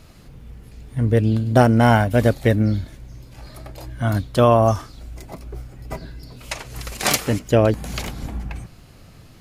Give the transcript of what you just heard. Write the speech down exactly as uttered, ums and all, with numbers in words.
เป็นด้านหน้าก็จะเป็นอ่าจอเป็นจอ